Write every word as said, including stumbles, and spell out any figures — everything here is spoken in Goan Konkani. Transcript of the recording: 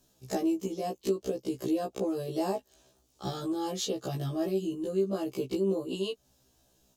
तांणी दिल्यात त्यो प्रतिक्रिया पळयल्यार आंगार शेकना मरे ही नवी मार्केटींग मोहीम.